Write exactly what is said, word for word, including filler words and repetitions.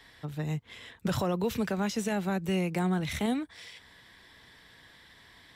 ובכל הגוף מקווה שזה עבד גם עליכם.